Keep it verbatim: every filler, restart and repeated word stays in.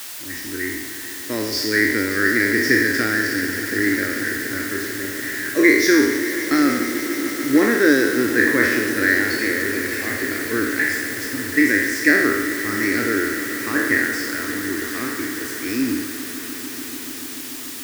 Somebody falls asleep or, you know, gets hypnotized, and there you go. Okay, so um, one of the, the, the questions that I asked you that we talked about were actually some of the things I discovered on the other podcasts uh, when we were talking, this game